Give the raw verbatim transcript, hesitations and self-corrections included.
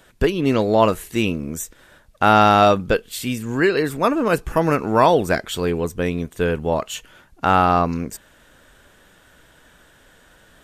been in a lot of things, uh, but she's really, it's one of her most prominent roles, actually, was being in Third Watch. Um...